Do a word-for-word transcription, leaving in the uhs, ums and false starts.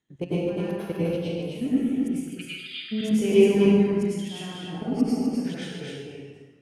Denkfähig, Mysterium wissenschaftlicher Kunst zu verstehen.